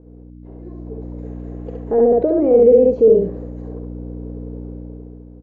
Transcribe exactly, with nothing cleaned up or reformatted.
Анатомия для детей.